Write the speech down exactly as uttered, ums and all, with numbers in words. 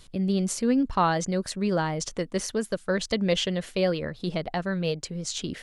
In the ensuing pause, Noakes realized that this was the first admission of failure he had ever made to his chief.